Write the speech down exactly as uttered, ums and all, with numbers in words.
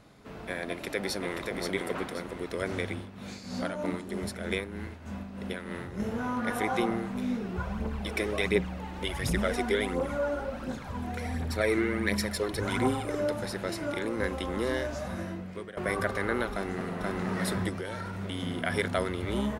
Nah, dan kita bisa mengakomodir kebutuhan-kebutuhan dari para pengunjung sekalian yang everything you can get it di Festival Citylink. Selain X X one sendiri, untuk Festival Citylink nantinya beberapa entertainer akan akan masuk juga di akhir tahun ini.